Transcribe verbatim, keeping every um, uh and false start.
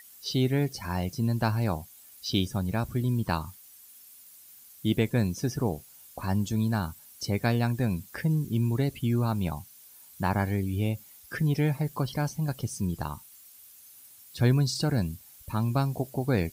시를 잘 짓는다 하여 시선이라 불립니다. 이백은 스스로 관중이나 제갈량 등 큰 인물에 비유하며 나라를 위해 큰 일을 할 것이라 생각했습니다. 젊은 시절은 방방곡곡을